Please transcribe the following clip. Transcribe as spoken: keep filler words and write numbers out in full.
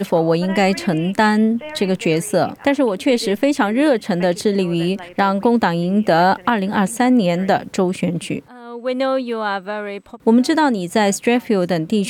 是否我应该承担这个角色，但是我确实非常热忱地致力于让工党赢得二零二三年的州选举。我们知道你在 Strathfield 等地区